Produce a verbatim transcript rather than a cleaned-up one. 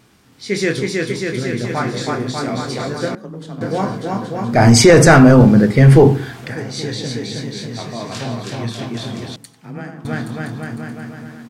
谢谢主，谢谢主，谢谢主的话语是小小的灯和路上的光。感谢赞美我们的天父，感谢圣灵，祷告了，耶稣，耶稣，耶稣，阿门，阿门，阿门，阿门，阿门。